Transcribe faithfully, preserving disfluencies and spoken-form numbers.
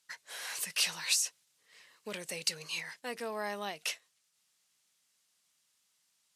The killers. What are they doing here? I go where I like.